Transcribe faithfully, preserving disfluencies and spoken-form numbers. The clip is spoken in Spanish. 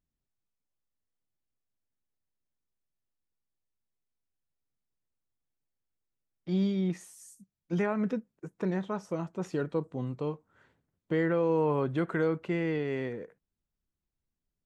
Y s- legalmente tenés razón hasta cierto punto, pero yo creo que